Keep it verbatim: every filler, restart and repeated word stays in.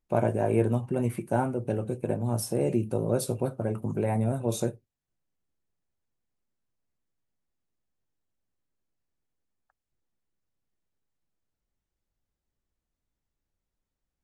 para ya irnos planificando qué es lo que queremos hacer y todo eso, pues, para el cumpleaños de José.